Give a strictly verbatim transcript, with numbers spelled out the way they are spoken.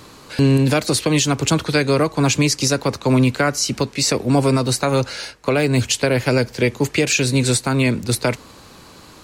Warto wspomnieć, że na początku tego roku nasz Miejski Zakład Komunikacji podpisał umowę na dostawę kolejnych czterech elektryków. Pierwszy z nich zostanie dostarczony